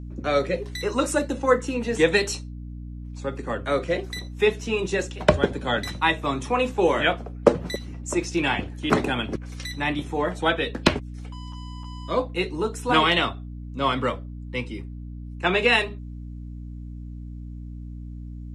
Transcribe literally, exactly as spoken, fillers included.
Okay. It looks like the fourteen just... Give it. Swipe the card. Okay. fifteen just came. Swipe the card. iPhone twenty-four. Yep. sixty-nine. Keep it coming. ninety-four. Swipe it. Oh, it looks like... No, I know. No, I'm broke. Thank you. Come again.